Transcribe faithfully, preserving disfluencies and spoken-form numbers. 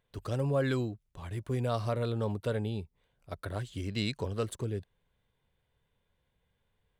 దుకాణం వాళ్ళు పాడైపోయిన ఆహారాలను అమ్ముతారని అక్కడ ఏదీ కొనదలచుకోలేదు.